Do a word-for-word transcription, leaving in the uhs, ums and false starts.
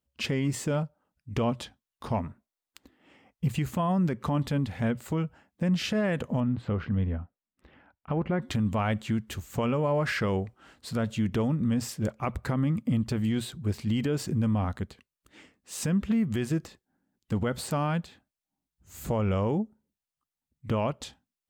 chaser dot com. If you found the content helpful, then share it on social media. I would like to invite you to follow our show so that you don't miss the upcoming interviews with leaders in the market. Simply visit the website follow dot